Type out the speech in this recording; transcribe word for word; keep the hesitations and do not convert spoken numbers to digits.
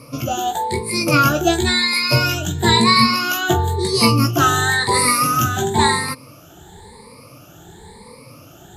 素直じゃないから言えなかった。